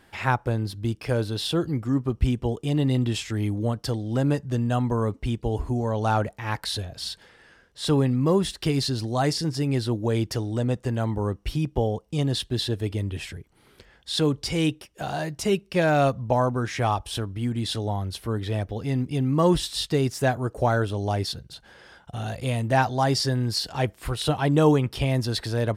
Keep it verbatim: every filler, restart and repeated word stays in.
happens because a certain group of people in an industry want to limit the number of people who are allowed access. So in most cases, licensing is a way to limit the number of people in a specific industry. So take uh, take uh, barber shops or beauty salons, for example. In in most states, that requires a license. Uh, and that license, I for some, I know in Kansas, because I had a